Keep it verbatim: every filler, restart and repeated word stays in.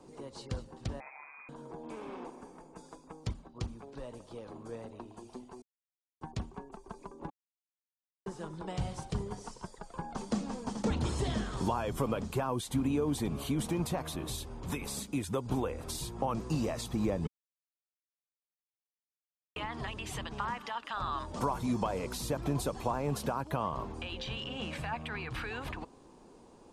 Get your back. Well, you better get ready. The masters. Break it down. Live from the Gow Studios in Houston, Texas, this is The Blitz on E S P N. E S P N nine seven five dot com. Brought to you by acceptance appliance dot com. A G E factory approved.